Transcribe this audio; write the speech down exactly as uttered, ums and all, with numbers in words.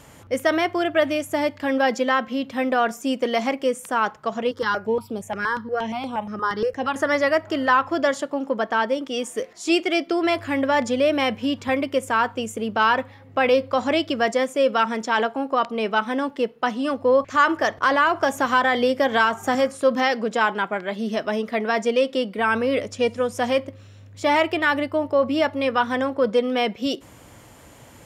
इस समय पूरे प्रदेश सहित खंडवा जिला भी ठंड और शीतलहर के साथ कोहरे के आगोश में समाया हुआ है। हम हमारे खबर समय जगत के लाखों दर्शकों को बता दें कि इस शीत ऋतु में खंडवा जिले में भी ठंड के साथ तीसरी बार पड़े कोहरे की वजह से वाहन चालकों को अपने वाहनों के पहियों को थामकर अलाव का सहारा लेकर रात सहित सुबह गुजारना पड़ रही है। वहीं खंडवा जिले के ग्रामीण क्षेत्रों सहित शहर के नागरिकों को भी अपने वाहनों को दिन में भी